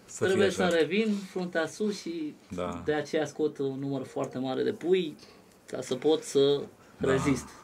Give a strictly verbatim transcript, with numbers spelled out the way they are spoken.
să trebuie să revin fruntea sus și da. de aceea scot un număr foarte mare de pui ca să pot să da. rezist.